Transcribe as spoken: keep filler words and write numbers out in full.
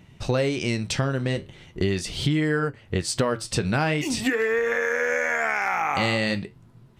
play-in tournament is here. It starts tonight. Yeah! And